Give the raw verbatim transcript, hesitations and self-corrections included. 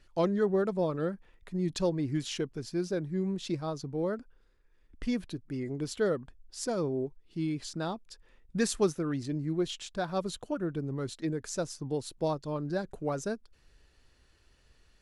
On your word of honor, can you tell me whose ship this is and whom she has aboard?" Peeved at being disturbed. "So," he snapped, "this was the reason you wished to have us quartered in the most inaccessible spot on deck, was it?"